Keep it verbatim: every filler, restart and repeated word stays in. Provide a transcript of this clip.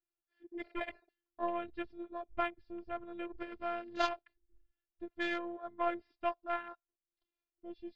Oh, and just as the banks was having a little bit of a luck to feel and most stop there. But she's